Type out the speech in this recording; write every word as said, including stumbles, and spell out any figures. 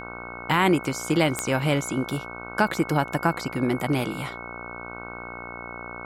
Äänitys Silensio Helsinki kaksituhattakaksikymmentäneljä.